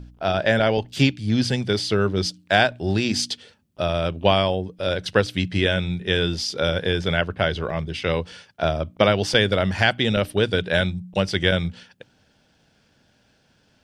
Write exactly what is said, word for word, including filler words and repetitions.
Uh, and I will keep using this service at least uh, while uh, ExpressVPN is uh, is an advertiser on the show. Uh, but I will say that I'm happy enough with it. And once again,